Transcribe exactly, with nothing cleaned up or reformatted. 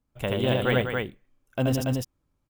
Okay, yeah, great, great. And this, and this